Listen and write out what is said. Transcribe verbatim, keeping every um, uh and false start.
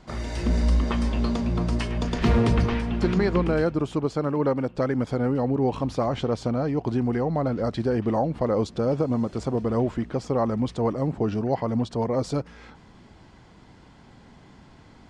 تلميذ يدرس بالسنة الأولى من التعليم الثانوي عمره خمسة عشر سنة يقدم اليوم على الاعتداء بالعنف على أستاذ مما تسبب له في كسر على مستوى الأنف وجروح على مستوى الرأس